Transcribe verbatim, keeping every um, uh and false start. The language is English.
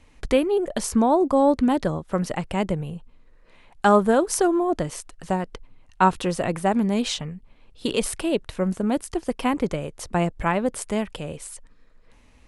obtaining a small gold medal from the Academy, although so modest that, after the examination, he escaped from the midst of the candidates by a private staircase.